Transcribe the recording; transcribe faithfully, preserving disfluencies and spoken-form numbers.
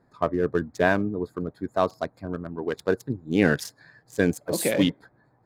Javier Bardem. That was from the two thousands. I can't remember which, but it's been years since a okay. sweep